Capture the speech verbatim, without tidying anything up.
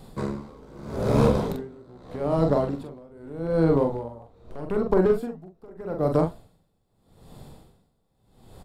क्या गाड़ी चला रहे रे बाबा, होटल पहले से बुक करके रखा था।